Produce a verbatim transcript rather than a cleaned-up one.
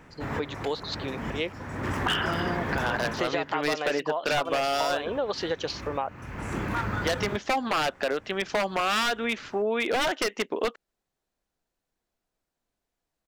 Não foi de boas, conseguiu um emprego? Ah, cara, você já tava na escola, tava na escola ainda ou você já tinha se formado? Já tinha me formado, cara. Eu tinha me formado e fui... Olha que, tipo... Eu...